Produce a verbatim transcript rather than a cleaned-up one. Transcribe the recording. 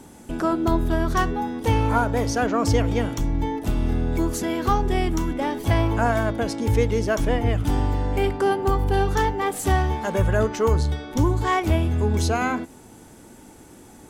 Comment fera mon père? Ah ben ça j'en sais rien. Pour ses rendez-vous d'affaires? Ah parce qu'il fait des affaires. Et comment fera ma sœur? Ah ben voilà autre chose. Pour aller? Où ça?